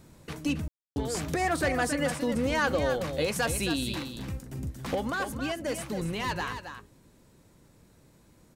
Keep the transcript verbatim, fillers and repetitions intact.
pero su animación es tuneado. Es así. O más bien destuneada.